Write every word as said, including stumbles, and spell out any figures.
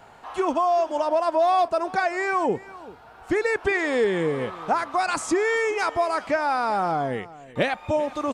Que o Rômulo, a bola volta, não caiu. Felipe, agora sim a bola cai. É ponto do